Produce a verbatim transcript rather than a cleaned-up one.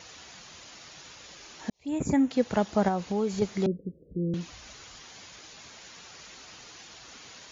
Песенки про паровозик для детей.